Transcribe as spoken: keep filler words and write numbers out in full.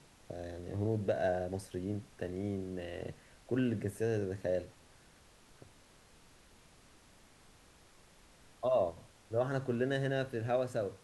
يعني هنود بقى، مصريين تانيين، آه، كل الجنسيات اللي تتخيلها. اه، لو احنا كلنا هنا في الهوا سوا.